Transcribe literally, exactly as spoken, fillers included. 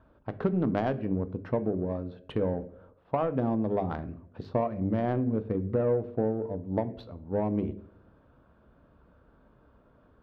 I couldn't imagine what the trouble was till, far down the line, I saw a man with a barrel full of lumps of raw meat.